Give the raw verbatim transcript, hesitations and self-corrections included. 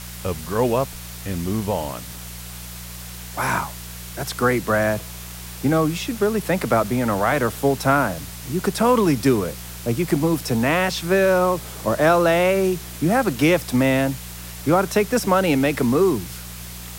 of grow up and move on. Wow, that's great, Brad. You know, you should really think about being a writer full time. You could totally do it. Like, you could move to Nashville or L A. You have a gift, man. You ought to take this money and make a move.